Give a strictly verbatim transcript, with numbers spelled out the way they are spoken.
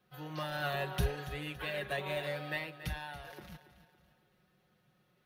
Fumar, tú sí que te quieres mezclar.